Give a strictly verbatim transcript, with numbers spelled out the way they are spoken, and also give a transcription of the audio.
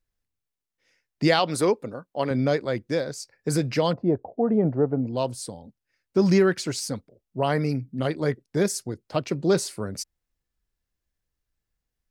The album's opener, On a Night Like This, is a jaunty accordion-driven love song. The lyrics are simple, rhyming night like this with touch of bliss, for instance.